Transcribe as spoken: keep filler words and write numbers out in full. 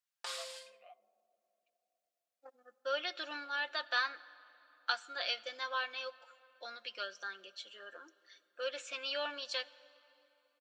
Böyle durumlarda ben aslında evde ne var ne yok onu bir gözden geçiriyorum. Böyle seni yormayacak